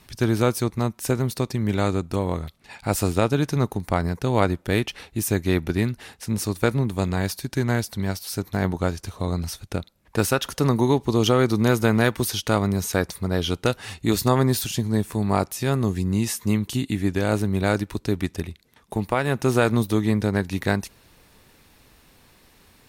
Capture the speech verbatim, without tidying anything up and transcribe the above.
капитализация от над седемстотин милиарда долара, а създателите на компанията Лари Пейдж и Сергей Брин са на съответно дванадесето и тринадесето място сред най-богатите хора на света. Търсачката на Google продължава и до днес да е най-посещавания сайт в мрежата и основен източник на информация, новини, снимки и видеа за милиарди потребители. Компанията, заедно с други интернет гиганти,